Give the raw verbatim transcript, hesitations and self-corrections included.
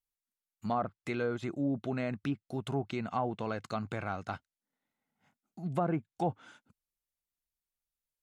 Martti löysi uupuneen pikkutrukin autoletkan perältä. Varikko!